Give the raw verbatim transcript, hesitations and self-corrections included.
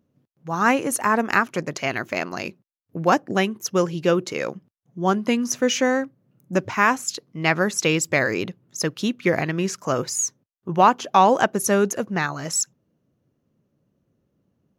Why is Adam after the Tanner family? What lengths will he go to? One thing's for sure, the past never stays buried, so keep your enemies close. Watch all episodes of Malice